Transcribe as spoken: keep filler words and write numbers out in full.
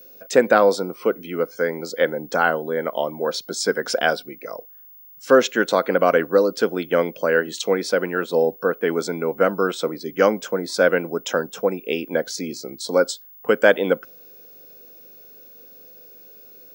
ten thousand foot view of things and then dial in on more specifics as we go. First, you're talking about a relatively young player. He's twenty-seven years old. Birthday was in November, so he's a young twenty-seven, would turn twenty-eight next season. So let's put that into